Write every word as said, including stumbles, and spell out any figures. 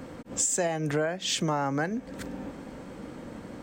Sandra Schmamann,